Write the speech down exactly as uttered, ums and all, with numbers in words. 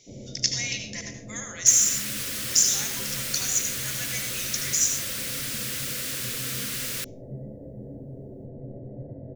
claimed that Burris was liable for causing permanent injuries.